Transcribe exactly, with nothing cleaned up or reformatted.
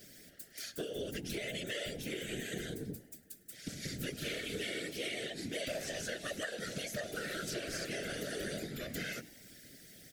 Oh, the Candyman can. The Candyman can. Makes us up with no release the world's sky.